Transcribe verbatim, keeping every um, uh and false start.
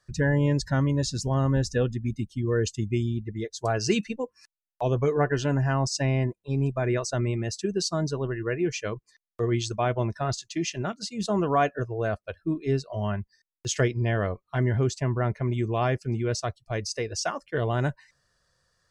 libertarians, communists, Islamists, L G B T Q, R S T V, W X Y Z people, all the boat rockers in the house, and anybody else I may miss, to the Sons of Liberty radio show, where we use the Bible and the Constitution, not to use on the right or the left, but who is on the straight and narrow. I'm your host, Tim Brown, coming to you live from the U S occupied state of South Carolina.